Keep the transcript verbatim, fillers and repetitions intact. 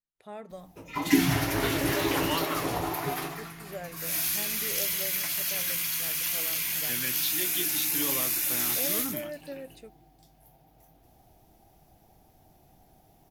Pardon. Çok güzeldi. Kendi evlerini satarlamışlardı falan filan. Evet, çilek yetiştiriyorlardı falan. Evet, evet, evet, çok